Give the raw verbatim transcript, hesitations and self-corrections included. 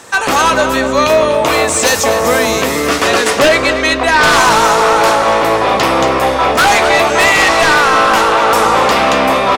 Harder before we set you free, and it's breaking me down, breaking me down.